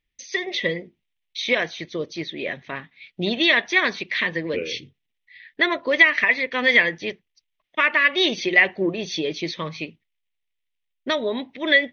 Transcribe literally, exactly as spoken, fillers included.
生存需要去做技术研发，你一定要这样去看这个问题。那么国家还是刚才讲的，就花大力气来鼓励企业去创新。那我们不能